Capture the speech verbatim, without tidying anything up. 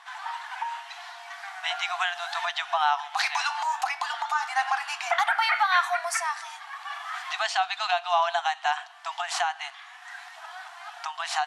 May hindi ko pa natutupad yung pangako. Pakibulong mo, pakibulong mo pa, hindi natin marinig eh. Ano ba yung pangako mo sa akin? Di ba sabi ko gagawa ko ng kanta tungkol sa atin? Tungkol sa